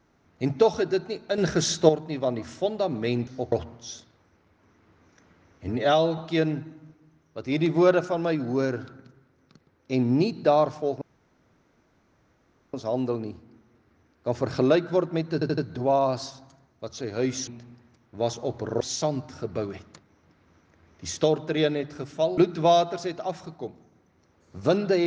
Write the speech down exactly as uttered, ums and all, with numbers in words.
En tog het dit nie ingestort nie, want die fondament op rots. En elkeen wat hierdie woorde van my hoor, en nie daarvolgens ons handel nie, kan vergelyk word met 'n dwaas wat sy huis was op sand gebou het. Die stortreën het geval, bloedwaters het afgekom, winde